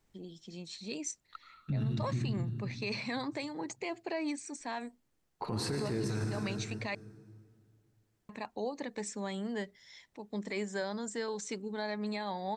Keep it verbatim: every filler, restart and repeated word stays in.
que, que a gente diz, eu não tô afim, porque Uhum. eu não tenho muito tempo pra isso, sabe? Com Eu tô afim certeza. de realmente ficar pra outra pessoa ainda. Pô, com três anos eu seguro a minha onda.